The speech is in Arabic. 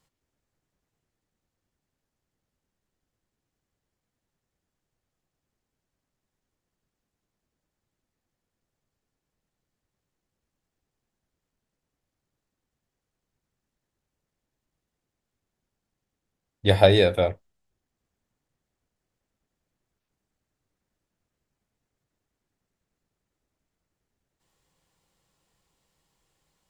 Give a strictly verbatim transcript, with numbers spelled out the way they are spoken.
دي حقيقة فعلا.